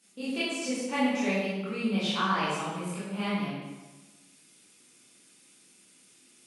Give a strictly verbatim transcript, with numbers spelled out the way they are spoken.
He fixed his penetrating greenish eyes on his companion.